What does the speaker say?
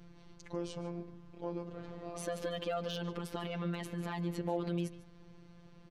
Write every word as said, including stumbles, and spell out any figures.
koje su nam odobrene. Sastanak je održan u prostorijama mesne zajednice povodom iz...